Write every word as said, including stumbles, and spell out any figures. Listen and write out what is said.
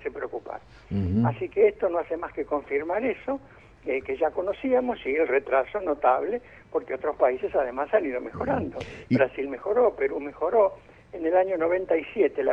se preocupar. Uh-huh. Así que esto no hace más que confirmar eso, eh, que ya conocíamos, y el retraso notable, porque otros países además han ido mejorando. Uh-huh. Brasil mejoró, Perú mejoró. En el año noventa y siete, la